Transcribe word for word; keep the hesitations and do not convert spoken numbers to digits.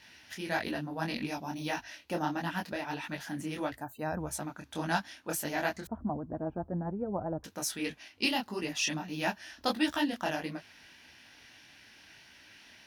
خيرة إلى الموانئ اليابانية، كما منعت بيع لحم الخنزير والكافيار وسمك التونة والسيارات الفخمة والدراجات النارية وآلات التصوير إلى كوريا الشمالية، تطبيقا لقرار